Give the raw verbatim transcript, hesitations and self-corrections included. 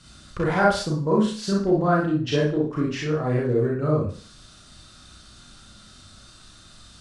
Perhaps the most simple-minded, gentle creature I have ever known.